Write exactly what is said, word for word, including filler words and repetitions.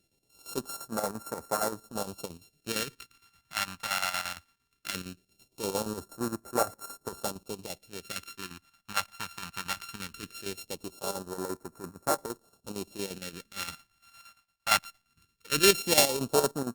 six months or five months of break and uh, and go on with three plus for something that was actually not just introduction and pictures that you found related to the topic, and you see another uh, but it is uh, important